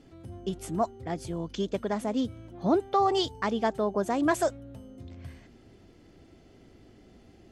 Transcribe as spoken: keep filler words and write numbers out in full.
いつもラジオを聞いてくださり本当にありがとうございます。